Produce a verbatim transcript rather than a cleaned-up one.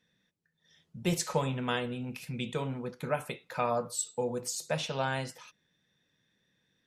Bitcoin mining can be done with graphic cards or with specialized